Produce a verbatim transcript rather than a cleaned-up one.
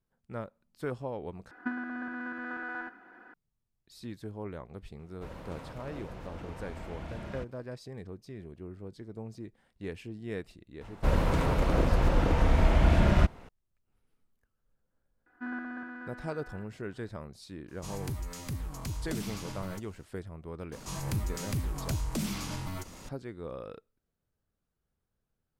那最后我们看戏最后两个瓶子的差异，我们到时候再说。但但是大家心里头记住，就是说这个东西也是液体，也是。那他的同事这场戏，然后这个镜头当然又是非常多的脸，我们简单数一下。他这个